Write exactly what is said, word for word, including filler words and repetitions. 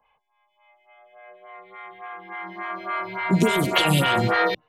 Weekend.